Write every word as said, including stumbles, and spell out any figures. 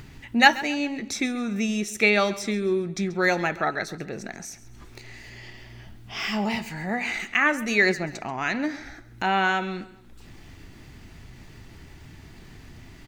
Nothing to the scale to derail my progress with the business. However, as the years went on, um,